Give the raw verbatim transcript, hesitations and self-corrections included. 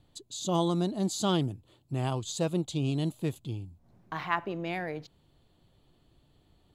Solomon and Simon, now seventeen and fifteen. A happy marriage